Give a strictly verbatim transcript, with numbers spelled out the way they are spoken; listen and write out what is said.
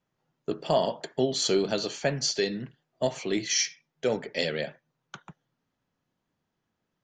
The park also has a fenced-in, off-leash dog area.